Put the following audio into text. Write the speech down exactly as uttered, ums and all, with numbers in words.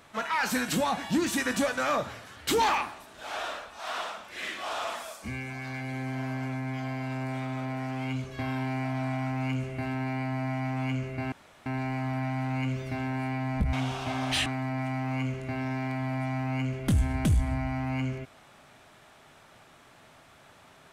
I say the trois, you say the deux, no. Trois.